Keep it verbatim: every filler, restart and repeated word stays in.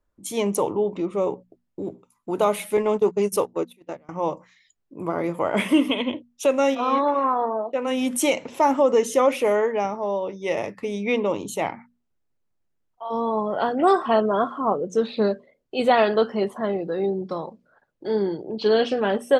近，走路，比如说五五到十分钟就可以走过去的，然后玩一会儿，相当于哦，相当于健饭后的消食儿，然后也可以运动一下。哦，啊，那还蛮好的，就是一家人都可以参与的运动。嗯，真的是蛮羡